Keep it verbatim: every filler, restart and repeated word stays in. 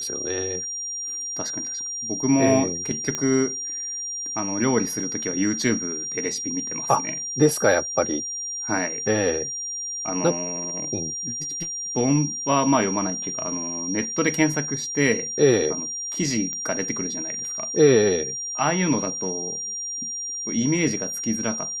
ですよね。確かに確かに。僕もええ。結局、あの、料理するときは YouTube でレシピ見てますあ、ね。ですか、やっぱり。はい。ええ。あのな、ーうん。レシピ本はまあ読まないっていうか、あのーネットで検索して、ええ。あの、記事が出てくるじゃないですか。ええ。ああいうのだと、イメージがつきづらかっ